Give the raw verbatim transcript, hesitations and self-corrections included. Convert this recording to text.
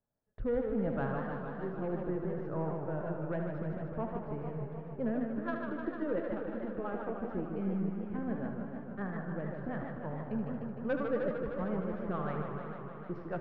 talking about this whole business of, uh, of renting a property, and, you know, perhaps we could do it. Perhaps we could buy a property in Canada and rent it out from England. A little bit of pie in the sky discussion.